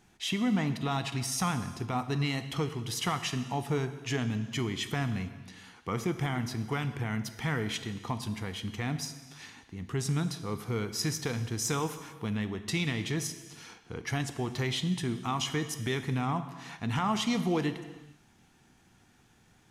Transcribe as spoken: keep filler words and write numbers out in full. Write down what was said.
She remained largely silent about the near total destruction of her German Jewish family. Both her parents and grandparents perished in concentration camps. The imprisonment of her sister and herself when they were teenagers, her transportation to Auschwitz-Birkenau, and how she avoided